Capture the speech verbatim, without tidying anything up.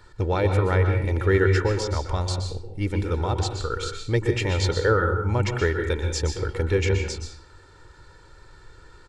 The wide variety and greater choice now possible, even to the modest purse, make the chance of error much greater than in simpler conditions.